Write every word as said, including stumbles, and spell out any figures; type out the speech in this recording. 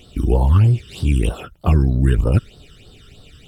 Do I hear a river?